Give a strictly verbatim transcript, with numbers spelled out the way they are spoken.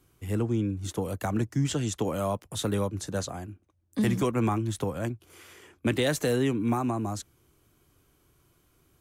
Halloween-historier, gamle gyser-historier op, og så laver dem til deres egen. Mm. Det har de gjort med mange historier, ikke? Men det er stadig meget, meget, meget...